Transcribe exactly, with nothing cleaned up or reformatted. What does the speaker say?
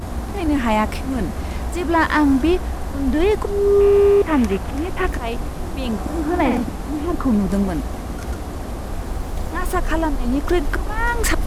फैनो हायाखैमोन जेब्ला आं बे उन्दै सानरिखिनि थाखाय बेंकजों होनाय रांखौ नुदोंमोन। आसा खालामनायनिख्रुइ गोबां साबसिन